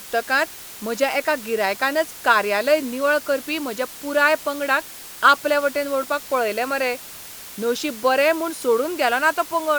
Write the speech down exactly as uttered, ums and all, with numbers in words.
सप्तकांत म्हज्या एका गिरायकानच कार्यालय निवळ करपी म्हज्या पुराय पंगडाक आपले वटेन ओडपाक पळयलें मरे. नशीब बरें म्हूण सोडून गेलोना तो पंगड.